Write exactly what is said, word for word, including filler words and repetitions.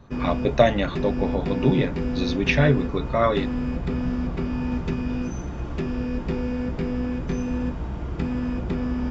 А питання, хто кого годує, зазвичай викликає